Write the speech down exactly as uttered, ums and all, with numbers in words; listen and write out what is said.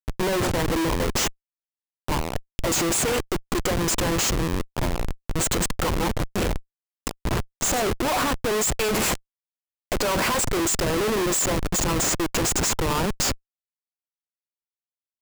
low level knowledge. Uh, as you'll see, the demonstration uh, has just gone up here. So what happens if a dog has been stolen in the circumstances we just described?